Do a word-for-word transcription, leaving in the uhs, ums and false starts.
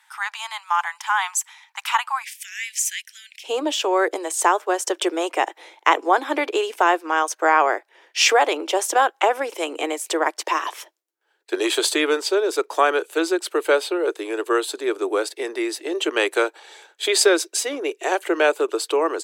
Caribbean in modern times, the Category five cyclone came ashore in the southwest of Jamaica at one hundred eighty-five miles per hour, shredding just about everything in its direct path. Denisha Stevenson is a climate physics professor at the University of the West Indies in Jamaica. She says seeing the aftermath of the storm is